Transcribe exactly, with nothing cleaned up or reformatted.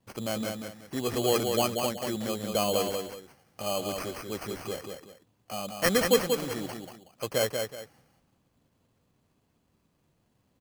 Amendment. He was awarded one point two million dollars, uh, which was which was great. Um, and this was what he was, okay?